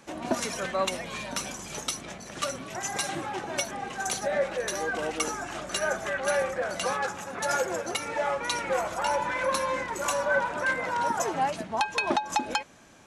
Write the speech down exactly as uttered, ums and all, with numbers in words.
Only for bubbles. That's a nice bubble.